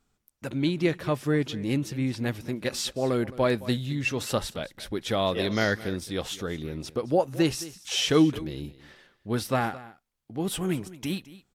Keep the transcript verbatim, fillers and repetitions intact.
the media coverage and the interviews and everything gets swallowed by the usual suspects, which are the yes. Americans, the Australians. But what this showed me was that world swimming's deep.